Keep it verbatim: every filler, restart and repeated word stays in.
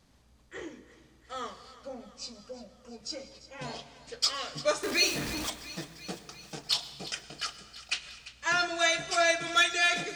Uh, boom, ching, boom, boom, ching. Uh, uh, what's the beat? I'm waiting for it, but my neck.